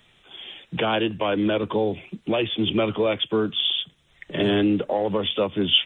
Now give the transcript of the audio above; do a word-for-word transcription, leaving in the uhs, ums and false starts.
guided by medical, licensed medical experts, and all of our stuff is